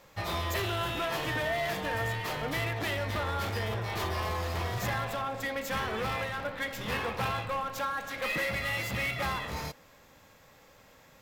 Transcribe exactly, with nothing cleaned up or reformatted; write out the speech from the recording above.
You can back or try, chicken baby next week.